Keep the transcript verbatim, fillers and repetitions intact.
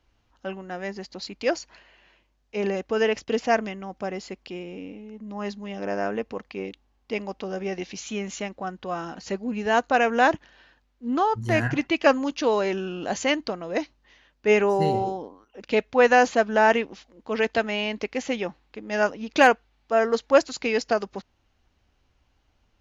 alguna vez de estos sitios, el eh, poder expresarme no parece que no es muy agradable porque tengo todavía deficiencia en cuanto a seguridad para hablar. No te Ya, critican mucho el acento, ¿no ve? sí, Pero que puedas hablar y- correctamente, qué sé yo, que me da, y claro, para los puestos que yo he estado